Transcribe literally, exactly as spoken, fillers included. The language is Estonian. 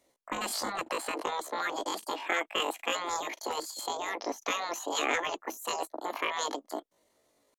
kuidas hinnata seda, mismoodi teistel H K S K N-i juhtides sisejootlus toimus ja avalikkust sellest informeeriti?